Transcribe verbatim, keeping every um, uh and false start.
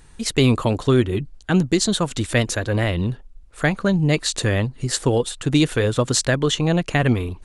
This being concluded, and the business of defence at an end, Franklin next turned his thoughts to the affairs of establishing an academy